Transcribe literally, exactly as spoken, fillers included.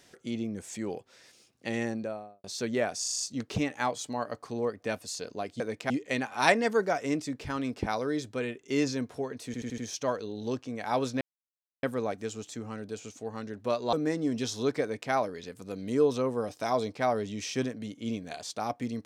eating the fuel. And uh, so, yes, you can't outsmart a caloric deficit. Like the cal- and I never got into counting calories, but it is important to, to, to start looking at. I was never, never like this was two hundred, this was four hundred, but like the menu and just look at the calories. If the meal's over a thousand calories, you shouldn't be eating that. Stop eating